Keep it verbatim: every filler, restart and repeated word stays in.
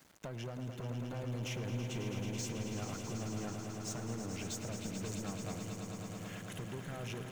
Takže ani to najmenšie hnutie jeho myslenia a konania sa nemôže stratiť bez nápravy. Kto dokáže